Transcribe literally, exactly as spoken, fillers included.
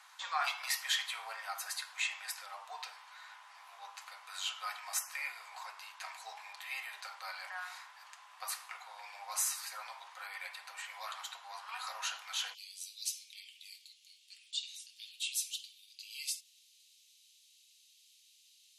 Не спешите увольняться с текущего места работы, вот, как бы сжигать мосты, уходить, там, хлопнуть дверью и так далее. Да. Поскольку ну, вас все равно будут проверять. Это очень важно, чтобы у вас были хорошие отношения. И за вас могли люди как бы поручиться, поручиться, что вот есть.